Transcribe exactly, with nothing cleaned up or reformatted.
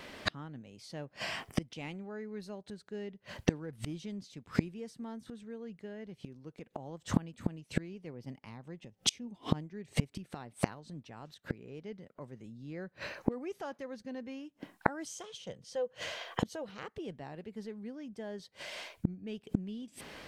economy. So the January result is good. The revisions to previous months was really good. If you look at all of twenty twenty-three, there was an average of two hundred fifty-five thousand jobs created over the year, where we thought there was going to be a recession. So I'm so happy about it because it really does make me